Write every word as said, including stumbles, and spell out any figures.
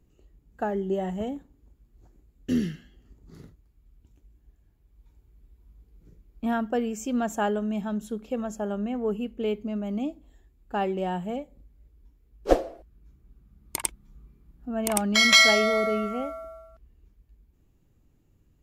काढ लिया है। यहाँ पर इसी मसालों में, हम सूखे मसालों में वही प्लेट में मैंने काट लिया है। हमारी ऑनियन फ्राई हो रही है।